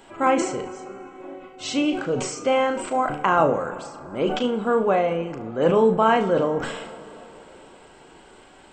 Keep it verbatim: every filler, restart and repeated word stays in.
prices. She could stand for hours, making her way little by little